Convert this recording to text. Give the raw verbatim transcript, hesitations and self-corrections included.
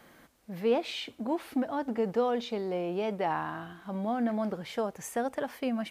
ויש גוף מאוד גדול של ידע, המון המון דרשות, עשרת אלפים, משהו